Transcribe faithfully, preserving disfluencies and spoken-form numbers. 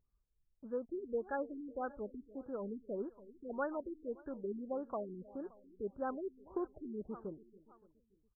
যদি বেকাৰজনে তেওঁৰ প্ৰতিশ্ৰুতি অনুসৰি সময়মতে কেকটো ডেলিভাৰী কৰা নাছিল, তেতিয়া মোৰ খুব খং উঠিছিল।